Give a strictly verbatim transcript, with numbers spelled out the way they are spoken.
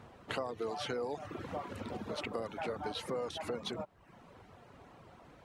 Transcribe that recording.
Carville's Hill, just about to jump his first fencing.